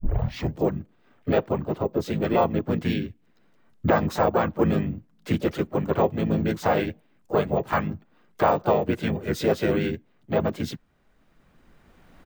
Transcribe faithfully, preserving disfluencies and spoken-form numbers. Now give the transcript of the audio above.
ส่งผลและผลกระทบต่อสิ่งแวดล้อมในพื้นที่ดังชาวบ้านผู้หนึ่งที่จะถูกผลกระทบในเมืองเวียงไสแขวงหัวพันกล่าวต่อวิทยุเอเชียเสรีในวันที่สิบ